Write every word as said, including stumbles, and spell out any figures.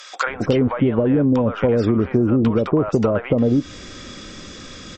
Украинские военные положили свою жизнь за то, чтобы остановить